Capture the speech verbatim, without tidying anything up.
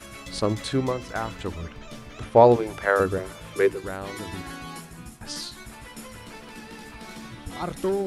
Some two months afterward, the following paragraph made the round of the press. Arthur